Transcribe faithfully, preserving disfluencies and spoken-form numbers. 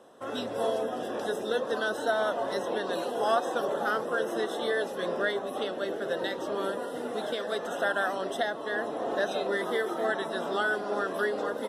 people just lifting us up. It's been an awesome conference this year. It's been great. We can't wait for the next one. We can't wait to start our own chapter. That's what we're here for, to just learn more and bring more people.